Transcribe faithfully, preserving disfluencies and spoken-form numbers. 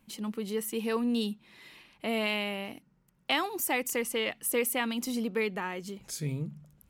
A gente não podia se reunir. É, é um certo cerce... cerceamento de liberdade. Sim.